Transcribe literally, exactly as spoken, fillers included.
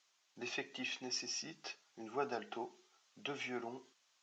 L'effectif nécessite une voix d'alto, deux violons